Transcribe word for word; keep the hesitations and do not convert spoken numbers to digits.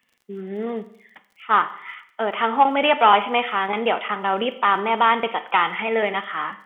อืมค่ะเออทางห้องไม่เรียบร้อยใช่ไหมคะงั้นเดี๋ยวทางเรารีบตามแม่บ้านไปจัดการให้เลยนะคะ